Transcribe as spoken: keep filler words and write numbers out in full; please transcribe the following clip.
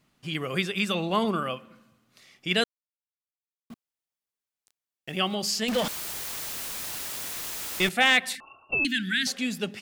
hero. He's, he's a loner. Of, he doesn't, and he almost single. In fact, he even rescues the people